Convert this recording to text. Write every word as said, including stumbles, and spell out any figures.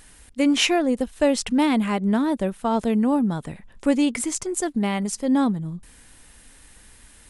Then surely the first man had neither father nor mother, for the existence of man is phenomenal.